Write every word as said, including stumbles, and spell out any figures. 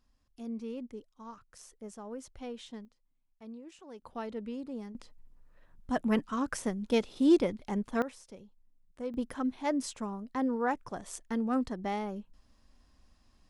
Indeed, the ox is always patient and usually quite obedient. But when oxen get heated and thirsty, they become headstrong and reckless and won't obey.